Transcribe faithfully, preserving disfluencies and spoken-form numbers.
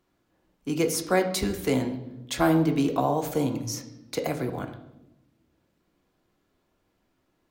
You get spread too thin, trying to be all things to everyone.